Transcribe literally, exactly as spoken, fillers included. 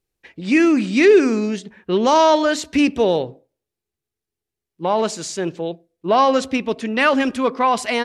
You used lawless people. Lawless is sinful. Lawless people to nail him to a cross and